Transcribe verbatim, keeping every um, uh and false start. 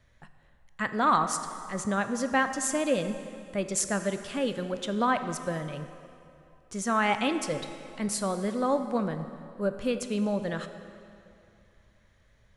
At last, as night was about to set in, they discovered a cave in which a light was burning. Desire entered and saw a little old woman who appeared to be more than a